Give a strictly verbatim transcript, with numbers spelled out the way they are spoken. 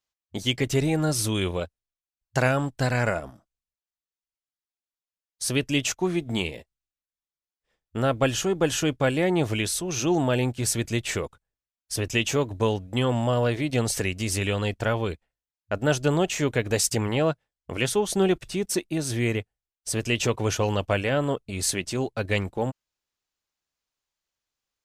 Екатерина Зуева. Трам-тарарам. Светлячку виднее. На большой-большой поляне в лесу жил маленький светлячок. Светлячок был днем мало виден среди зеленой травы. Однажды ночью, когда стемнело, в лесу уснули птицы и звери. Светлячок вышел на поляну и светил огоньком